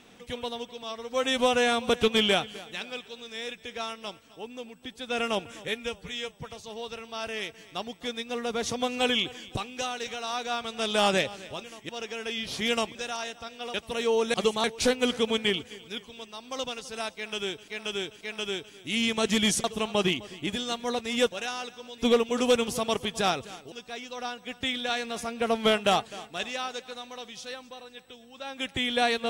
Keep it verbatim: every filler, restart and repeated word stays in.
നമുക്ക് മറുപടി പറയാൻ പറ്റുന്നില്ല. ഞങ്ങൾക്കൊന്ന് നേരിട്ട് കാണണം, ഒന്ന് മുട്ടിച്ചു തരണം. എന്റെ പ്രിയപ്പെട്ട സഹോദരന്മാരെ, നമുക്ക് നിങ്ങളുടെ വിഷമങ്ങളിൽ പങ്കാളികളാകാമെന്നല്ലാതെ ഇവരുടെ ഈ ക്ഷീണം ഇതരായ തങ്ങൾ എത്രയോ ലക്ഷങ്ങൾക്ക് മുന്നിൽ നിൽക്കുമ്പോൾ നമ്മൾ മനസ്സിലാക്കേണ്ടത് കേണ്ടത് കേണ്ടത് ഈ മജ്‌ലിസ് മാത്രം മതി. ഇതിൽ നമ്മളെ നിയ്യത്ത് ഒരാൾക്ക് മുത്തുകൾ മുഴുവനും സമർപ്പിച്ചാൽ ഒന്ന് കൈ തൊടാൻ കിട്ടിയില്ല എന്ന സങ്കടം വേണ്ട. മര്യാദക്ക് നമ്മുടെ വിഷയം പറഞ്ഞിട്ട് ഊതാൻ കിട്ടിയില്ല എന്ന